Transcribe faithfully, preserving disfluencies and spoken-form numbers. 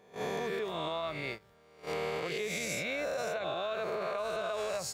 Ouve o nome, porque visitas agora por causa da oração.